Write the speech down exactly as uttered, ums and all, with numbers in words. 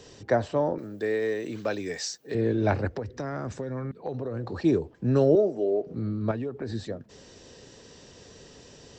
Caso de invalidez. Eh, las respuestas fueron hombros encogidos. No hubo mayor precisión.